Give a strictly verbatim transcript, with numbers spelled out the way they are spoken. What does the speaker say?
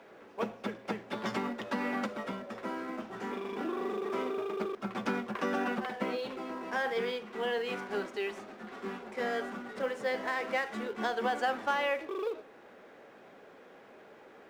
On every one of these posters, cause Tony said I got to, otherwise I'm fired.